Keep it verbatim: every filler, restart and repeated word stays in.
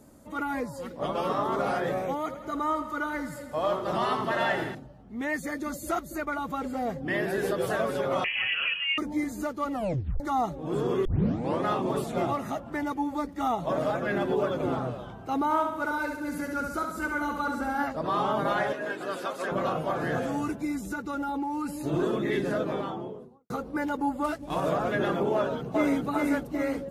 फराइज और तमाम फराइज और तमाम फराइज में से जो सबसे बड़ा फर्ज है, में से सबसे बड़ा की इज्जत होना का और खत्म नबूवत का और खत्म नबूवत का तमाम फराइज में से जो सबसे बड़ा फर्ज है, तमाम फराइज में जो सबसे बड़ा फर्ज है, हुजूर की इज्जत और नामूस, हुजूर की इज्जत और नामूस, खत्म नबूवत और खत्म नबूवत की हिफाजत के